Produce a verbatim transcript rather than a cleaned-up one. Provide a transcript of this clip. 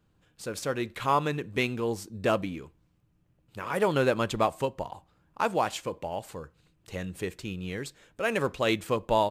So I've started Common Bengals W. Now, I don't know that much about football. I've watched football for ten, fifteen years, but I never played football.